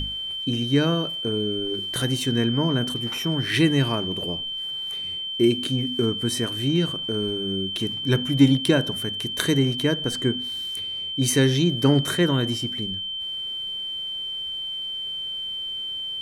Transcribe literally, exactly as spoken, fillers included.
il y a euh, traditionnellement l'introduction générale au droit, et qui euh, peut servir, euh, qui est la plus délicate en fait, qui est très délicate parce que il s'agit d'entrer dans la discipline.